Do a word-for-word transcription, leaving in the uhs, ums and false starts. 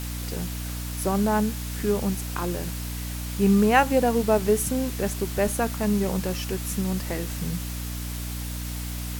sondern für uns alle. Je mehr wir darüber wissen, desto besser können wir unterstützen und helfen.